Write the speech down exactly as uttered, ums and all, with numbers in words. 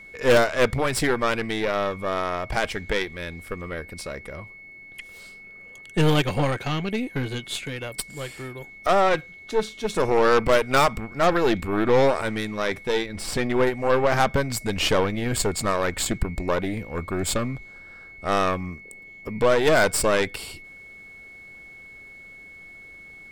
Yeah, at points he reminded me of uh, Patrick Bateman from American Psycho. Is it like a horror comedy, or is it straight up like brutal? Uh, just just a horror, but not not really brutal. I mean, like they insinuate more what happens than showing you, so it's not like super bloody or gruesome. Um, but yeah, it's like